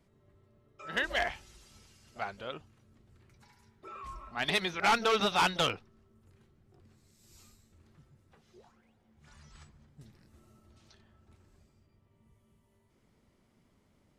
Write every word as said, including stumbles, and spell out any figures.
Vandal. My name is Randall the Vandal.